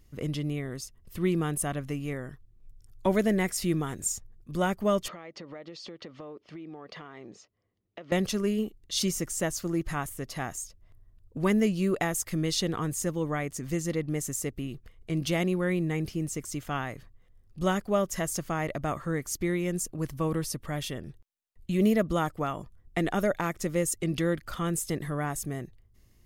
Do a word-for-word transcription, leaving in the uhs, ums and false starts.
of engineers three months out of the year. Over the next few months, Blackwell tried to register to vote three more times. Eventually, she successfully passed the test. When the U S Commission on Civil Rights visited Mississippi in January nineteen sixty-five, Blackwell testified about her experience with voter suppression. Unita Blackwell and other activists endured constant harassment.